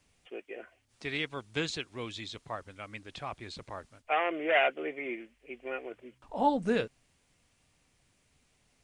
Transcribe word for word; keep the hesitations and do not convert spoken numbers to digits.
with you. Did he ever visit Rosie's apartment? I mean, the Tapia's apartment. Um, yeah, I believe he he went with me. All this